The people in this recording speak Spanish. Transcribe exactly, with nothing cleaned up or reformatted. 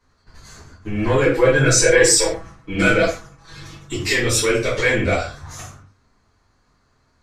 No le pueden hacer eso, nada. Y que no suelta prenda.